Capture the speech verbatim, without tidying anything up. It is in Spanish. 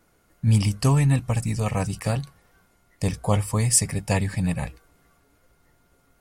Militó en el Partido Radical, del cual fue secretario general.